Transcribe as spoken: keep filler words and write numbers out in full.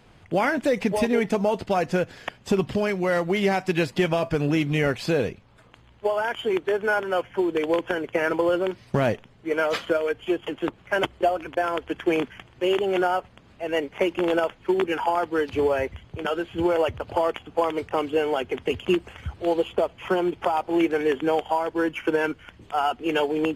Why aren't they continuing well, to multiply to to the point where we have to just give up and leave New York City? Well, actually, if there's not enough food, they will turn to cannibalism. Right. You know, so it's just it's a kind of delicate balance between baiting enough and then taking enough food and harborage away. You know, this is where, like, the parks department comes in. Like, if they keep all the stuff trimmed properly, then there's no harborage for them. Uh, you know, we need